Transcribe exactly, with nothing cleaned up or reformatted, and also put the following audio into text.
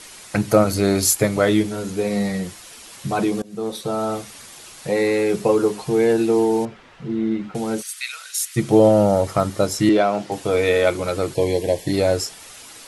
Entonces tengo ahí unas de Mario Mendoza, eh, Paulo Coelho y como de ese estilo. Es tipo fantasía, un poco de algunas autobiografías.